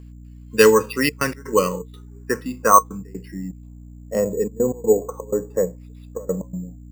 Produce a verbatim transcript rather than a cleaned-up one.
There were three hundred wells, fifty thousand day trees, and innumerable colored tints spread among them.